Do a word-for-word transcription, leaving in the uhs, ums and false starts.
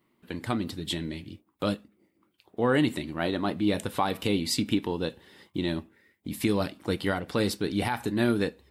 been coming to the gym maybe, but, or anything, right? It might be at the five K, you see people that, you know, you feel like, like you're out of place, but you have to know that